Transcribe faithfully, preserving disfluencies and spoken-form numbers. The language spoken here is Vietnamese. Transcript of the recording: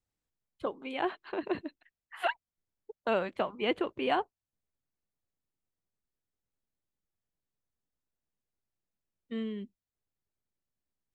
Trộm vía. Ừ, trộm vía trộm vía. Ừ.